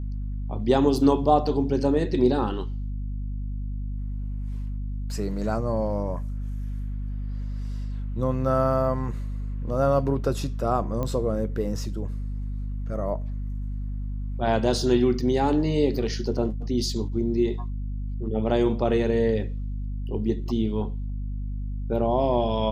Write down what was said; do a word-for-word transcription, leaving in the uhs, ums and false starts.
Abbiamo snobbato completamente Milano. Sì, Milano non, non è una brutta città, ma non so cosa ne pensi tu, però... Beh, adesso negli ultimi anni è cresciuta tantissimo, quindi non avrai un parere obiettivo, però